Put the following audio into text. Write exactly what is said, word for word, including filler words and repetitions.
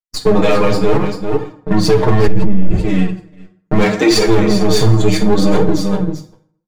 quando era mais novo, mais novo. Não sei como é que, que, como é que tem sido isso nos últimos anos.